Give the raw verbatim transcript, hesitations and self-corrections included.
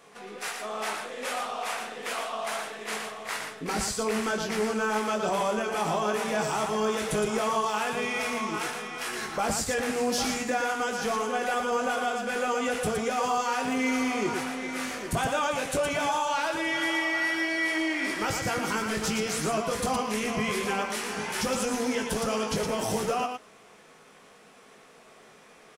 مست و مجنونم از حال بهاری هوای تو یا علی، بس که نوشیدم از جام لب و لب از بلای تو یا علی، فدای تو یا علی. مستم همه چیز را دوتا میبینم جز روی تو را که با خدا